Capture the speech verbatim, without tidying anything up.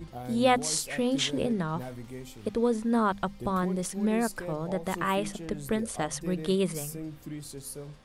Yet, strangely enough, it was not upon this miracle that the eyes of the princess were gazing.